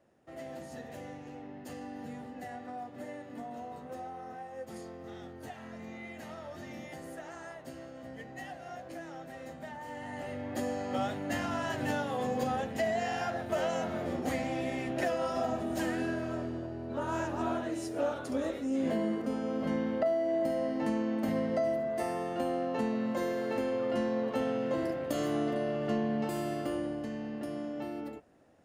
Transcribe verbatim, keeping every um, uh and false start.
You've never been more right. I'm dying on the inside. You're never coming back. But now I know whatever we go through, my heart is fucked with you.